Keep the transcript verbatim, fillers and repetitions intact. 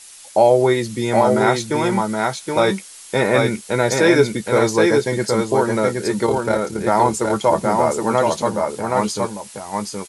always be in my masculine, my masculine. Like, and and, like, and I say and, this because I, like, I think it's important like, that it goes back to the balance that we're talking about. That we're not just talking about it. We're not just talking about balance.